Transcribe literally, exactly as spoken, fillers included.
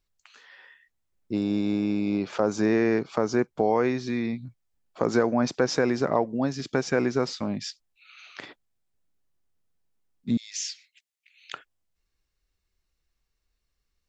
e fazer, fazer pós e fazer alguma especializa, algumas especializações. Isso.